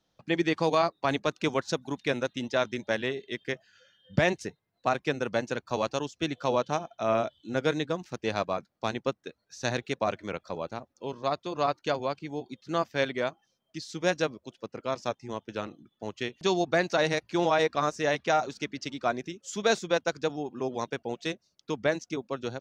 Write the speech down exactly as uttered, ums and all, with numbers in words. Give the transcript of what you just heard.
आपने भी देखा होगा पानीपत के व्हाट्सएप ग्रुप के अंदर तीन चार दिन पहले एक बेंच पार्क के अंदर बेंच रखा हुआ था और उस पर लिखा हुआ था नगर निगम फतेहाबाद, पानीपत शहर के पार्क में रखा हुआ था। और रातों रात क्या हुआ कि वो इतना फैल गया कि सुबह जब कुछ पत्रकार साथी वहां पे जान पहुंचे, जो वो बेंच आए हैं, क्यों आए, कहां से आए, क्या उसके पीछे की कहानी थी, सुबह सुबह तक जब वो लोग वहां पे पहुंचे तो बेंच के ऊपर जो है